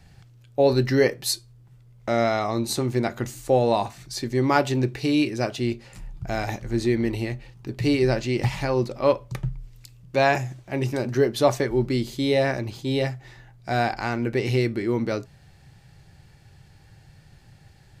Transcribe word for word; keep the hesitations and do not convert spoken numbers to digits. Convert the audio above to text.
or the drips uh, on something that could fall off. So if you imagine the P is actually, uh, if I zoom in here, the P is actually held up there. Anything that drips off it will be here and here uh, and a bit here, but you won't be able to